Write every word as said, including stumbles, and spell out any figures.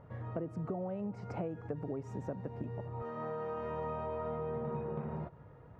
but it's going to take the voices of the people.